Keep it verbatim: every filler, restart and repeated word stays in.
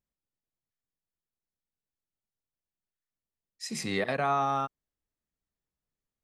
Sì, sì, era